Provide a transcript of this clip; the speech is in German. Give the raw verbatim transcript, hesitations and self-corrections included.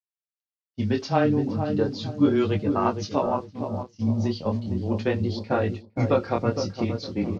Die Mitteilung und die dazugehörige Ratsverordnung beziehen sich auf die Notwendigkeit, Überkapazität zu reduzieren.